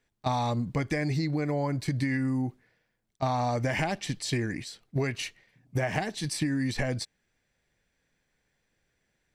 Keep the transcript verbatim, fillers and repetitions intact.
Um, but then he went on to do uh, the Hatchet series, which the Hatchet series had